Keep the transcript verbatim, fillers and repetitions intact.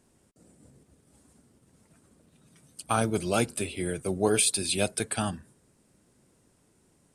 I would like to hear The Worst Is Yet to Come